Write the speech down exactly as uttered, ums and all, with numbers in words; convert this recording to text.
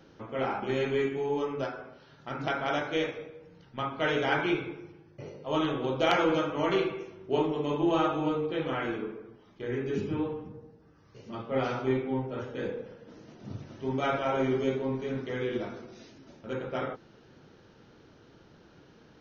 ಮಕ್ಕಳಾಗಲೇಬೇಕು ಅಂದ. ಅಂಥ ಕಾಲಕ್ಕೆ ಮಕ್ಕಳಿಗಾಗಿ ಅವನು ಒದ್ದಾಡುವುದನ್ನು ನೋಡಿ ಒಂದು ಮಗುವಾಗುವಂತೆ ಮಾಡಿದರು. ಕೇಳಿದ್ದೆಷ್ಟು? ಮಕ್ಕಳಾಗಬೇಕು ಅಂತಷ್ಟೇ, ತುಂಬಾ ಕಾಲ ಇರಬೇಕು ಅಂತೇನು ಕೇಳಿಲ್ಲ. ಅದಕ್ಕೆ ತರ್ಕ